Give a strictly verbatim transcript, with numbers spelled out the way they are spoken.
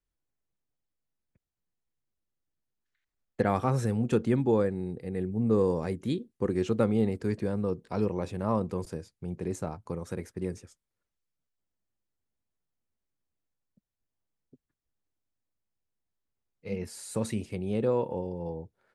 ¿Trabajás hace mucho tiempo en, en el mundo I T? Porque yo también estoy estudiando algo relacionado, entonces me interesa conocer experiencias. Eh, ¿sos ingeniero o...?